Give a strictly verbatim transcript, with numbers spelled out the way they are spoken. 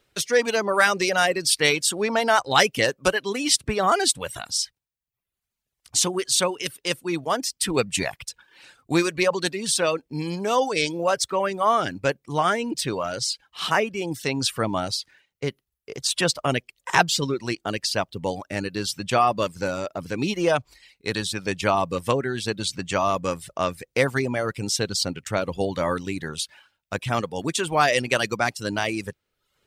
Distribute them around the United States. We may not like it, but at least be honest with us. So, we, so if, if we want to object, we would be able to do so knowing what's going on. But lying to us, hiding things from us, it it's just un- absolutely unacceptable. And it is the job of the of the media. It is the job of voters. It is the job of of every American citizen to try to hold our leaders accountable, which is why, and again, I go back to the naivety